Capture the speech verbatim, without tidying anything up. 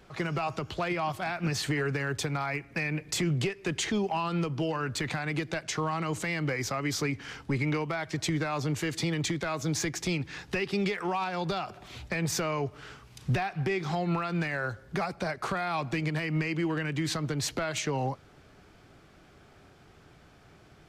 Talking about the playoff atmosphere there tonight, and to get the two on the board to kind of get that Toronto fan base. Obviously, we can go back to two thousand fifteen and two thousand sixteen. They can get riled up. And so that big home run there got that crowd thinking, hey, maybe we're going to do something special.